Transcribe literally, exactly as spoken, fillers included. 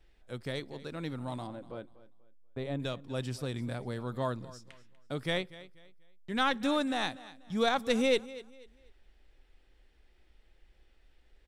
Okay, well, they don't even run on it, but they end up legislating that way regardless. Okay? You're not doing that. You have to hit